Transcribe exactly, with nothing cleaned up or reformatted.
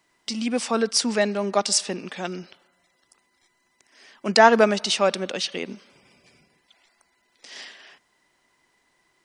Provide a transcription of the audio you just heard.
die liebevolle Zuwendung Gottes finden können. Und darüber möchte ich heute mit euch reden.